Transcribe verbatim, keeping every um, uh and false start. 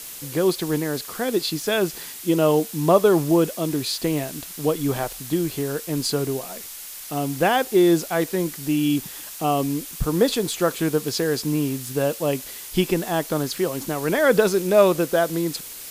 goes to Rhaenyra's credit, she says, you know, Mother would understand what you have to do here, and so do I. Um, that is, I think, the um, permission structure that Viserys needs, that, like, he can act on his feelings. Now, Rhaenyra doesn't know that that means